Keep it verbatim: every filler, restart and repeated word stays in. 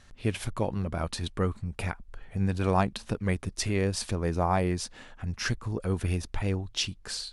He had forgotten about his broken cap in the delight that made the tears fill his eyes and trickle over his pale cheeks.